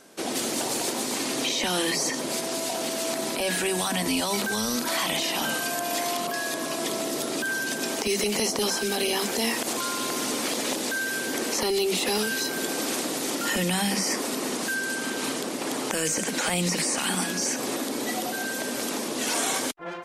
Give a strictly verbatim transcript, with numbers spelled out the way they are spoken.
Shows. Everyone in the old world had a show. Do you think there's still somebody out there? Sending shows? Who knows? Those are the plains of silence.